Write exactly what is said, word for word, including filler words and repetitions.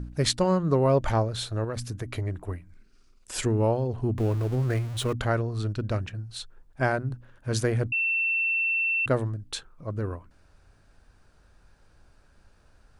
They stormed the royal palace and arrested the king and queen, threw all who bore noble names or titles into dungeons, and, as they had government of their own.